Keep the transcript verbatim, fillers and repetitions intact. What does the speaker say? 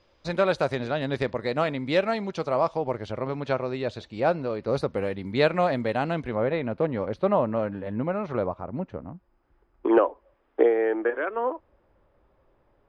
En todas las estaciones del año, ¿no? Dice, porque no, en invierno hay mucho trabajo porque se rompen muchas rodillas esquiando y todo esto, pero en invierno, en verano, en primavera y en otoño. Esto no, no el, el número no suele bajar mucho, ¿no? No. En verano